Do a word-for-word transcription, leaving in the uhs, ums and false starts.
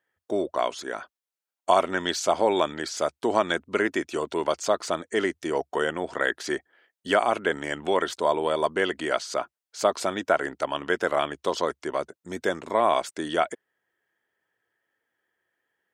Kuukausia. Arnhemissa Hollannissa tuhannet britit joutuivat Saksan eliittijoukkojen uhreiksi ja Ardennien vuoristoalueella Belgiassa Saksan itärintaman veteraanit osoittivat, miten raasti ja